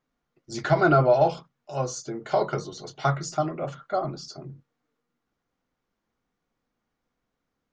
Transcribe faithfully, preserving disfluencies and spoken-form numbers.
Sie kommen aber auch aus dem Kaukasus, aus Pakistan und Afghanistan.